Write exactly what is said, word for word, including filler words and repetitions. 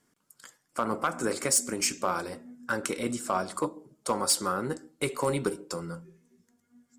Fanno parte del cast principale anche Edie Falco, Thomas Mann e Connie Britton.